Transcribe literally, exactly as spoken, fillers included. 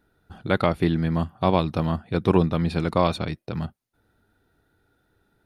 läga filmima, avaldama ja turundamisele kaasa aitama.